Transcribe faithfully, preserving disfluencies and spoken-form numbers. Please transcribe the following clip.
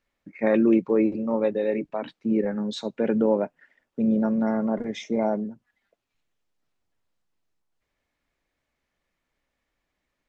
perché lui poi il nove deve ripartire, non so per dove, quindi non, non riuscirebbe.